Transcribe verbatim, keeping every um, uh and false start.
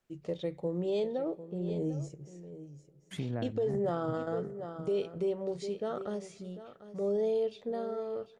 Y te recomiendo y me dices. Sí, la Y pues verdad. nada, de, de música así moderna.